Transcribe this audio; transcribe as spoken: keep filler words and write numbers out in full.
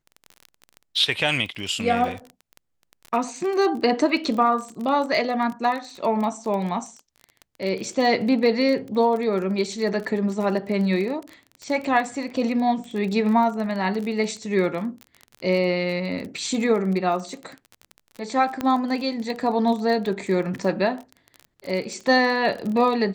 Şeker mi ekliyorsun meyveye? Ya aslında e, tabii ki bazı bazı elementler olmazsa olmaz. E, işte biberi doğruyorum, yeşil ya da kırmızı jalapeño'yu. Şeker, sirke, limon suyu gibi malzemelerle birleştiriyorum. E, pişiriyorum birazcık. Reçel kıvamına gelince kavanozlara döküyorum tabii. E, işte böyle